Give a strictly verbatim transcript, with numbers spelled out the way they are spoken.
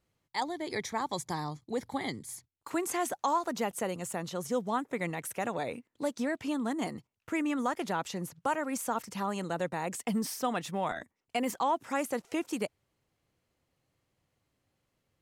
Elevate your travel style with Quince. Quince has all the jet-setting essentials you'll want for your next getaway, like European linen, premium luggage options, buttery soft Italian leather bags, and so much more. And is all priced at fifty to